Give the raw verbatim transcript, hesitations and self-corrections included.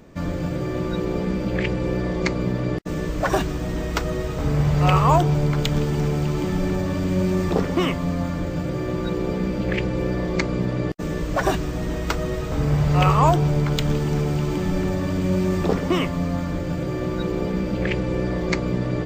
Hmm.